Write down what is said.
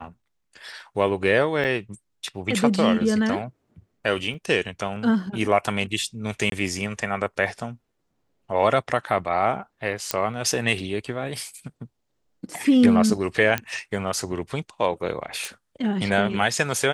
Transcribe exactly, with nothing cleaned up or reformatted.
O aluguel é tipo É vinte e do quatro dia, horas, né? então é o dia inteiro. Então, e Aham. lá também eles não tem vizinho, não tem nada perto, então hora pra acabar é só nessa energia que vai. E o nosso Sim, grupo é, e o nosso grupo empolga, eu acho. eu acho que Ainda é. mais sendo seu